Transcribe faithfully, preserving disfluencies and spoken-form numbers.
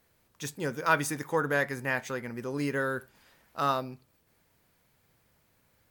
just, you know, obviously the quarterback is naturally going to be the leader. Um,